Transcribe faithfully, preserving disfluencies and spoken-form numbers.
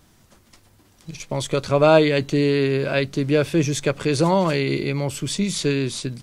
Je pense qu'un travail a été, a été bien fait jusqu'à présent et, et mon souci, c'est